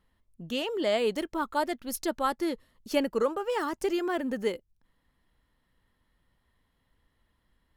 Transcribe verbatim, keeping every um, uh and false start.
கேம்ல எதிர்பாக்காத டுவிஸ்ட பாத்து எனக்கு ரொம்பவே ஆச்சரியமா இருந்தது.